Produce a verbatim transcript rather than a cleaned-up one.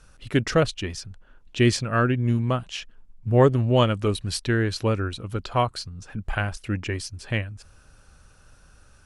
He could trust Jason. Jason already knew much. More than one of those mysterious letters of the toxins had passed through Jason's hands.